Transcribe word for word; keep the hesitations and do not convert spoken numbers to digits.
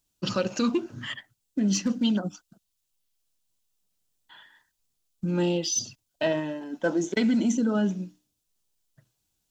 الخرطوم. بنشوف مين أصلا. ماشي. آه طب ازاي بنقيس الوزن؟